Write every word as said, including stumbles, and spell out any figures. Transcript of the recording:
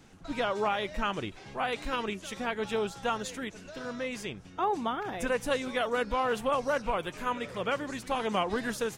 We got Riot Comedy. Riot Comedy, Chicago Joe's down the street. They're amazing. Oh, my. Did I tell you we got Red Bar as well? Red Bar, the comedy club. Everybody's talking about. Reader says